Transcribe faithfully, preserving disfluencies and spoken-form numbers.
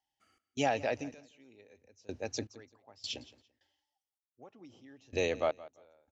Yeah, I, I think that's really a, it's a that's a great question. What do we hear today about uh,